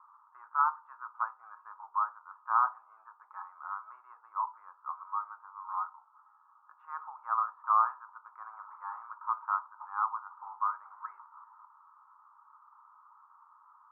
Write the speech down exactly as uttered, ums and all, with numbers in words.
The advantages of placing this level both at the start and end of the game are immediately obvious on the moment of arrival. The cheerful yellow skies of the beginning of the game are contrasted now with a foreboding red.